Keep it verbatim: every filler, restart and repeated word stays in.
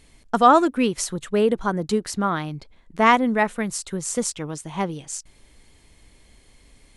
Of all the griefs which weighed upon the Duke's mind, that in reference to his sister was the heaviest.